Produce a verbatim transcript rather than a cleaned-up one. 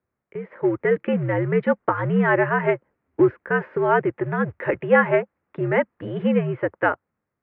इस होटल के नल में जो पानी आ रहा है उसका स्वाद इतना घटिया है कि मैं पी ही नहीं सकता।